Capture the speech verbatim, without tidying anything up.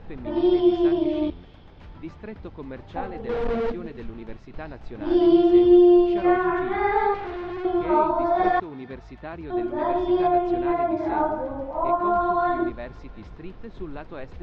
femminile di San Yishin, distretto commerciale della sezione dell'Università Nazionale di Seul, Sharosu-ji, che è il distretto universitario dell'Università Nazionale di Seul, e Konkuk University Street sul lato est